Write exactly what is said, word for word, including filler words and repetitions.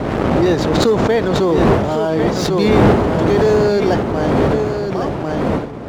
Yes, also fan also. Yes, uh so it's been together like my like my